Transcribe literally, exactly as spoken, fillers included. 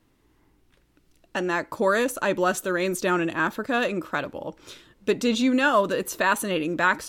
And that chorus, I bless the rains down in Africa, incredible. But did you know that it's fascinating backstory